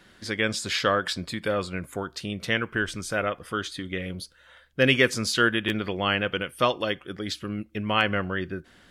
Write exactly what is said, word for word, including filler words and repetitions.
against the Sharks in two thousand fourteen. Tanner Pearson sat out the first two games. Then he gets inserted into the lineup, and it felt like, at least from in my memory, that